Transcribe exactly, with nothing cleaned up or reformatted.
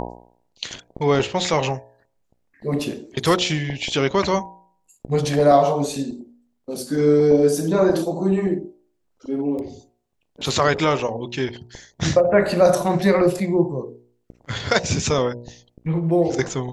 Ouais, je pense l'argent. Ok. Et toi, tu, tu dirais quoi, toi? Moi, je dirais l'argent aussi. Parce que c'est bien d'être reconnu. Mais bon, Ça s'arrête là, genre, ok. c'est pas ça qui va te remplir le frigo, quoi. Ouais, c'est ça, ouais. Donc bon. Exactement.